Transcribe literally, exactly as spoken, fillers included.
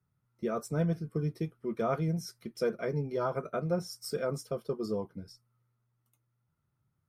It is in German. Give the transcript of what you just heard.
Die Arzneimittelpolitik Bulgariens gibt seit einigen Jahren Anlass zu ernsthafter Besorgnis.